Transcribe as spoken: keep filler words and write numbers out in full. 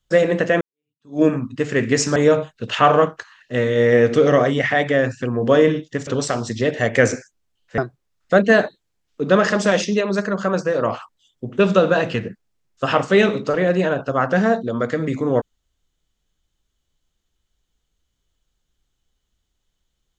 زي ان انت تعمل تقوم بتفرد جسمك تتحرك، آه، تقرا اي حاجه في الموبايل، تفتح تبص على المسجات هكذا. فاهم؟ فانت قدامك خمسة وعشرين دقيقه مذاكره وخمس دقائق راحه، وبتفضل بقى كده. فحرفيا الطريقه دي انا اتبعتها لما كان بيكون